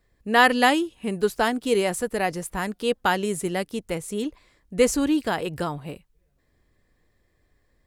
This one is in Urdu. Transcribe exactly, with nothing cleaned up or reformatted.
نارلائی ہندوستان کی ریاست راجستھان کے پالی ضلع کی تحصیل دیسوری کا ایک گاؤں ہے۔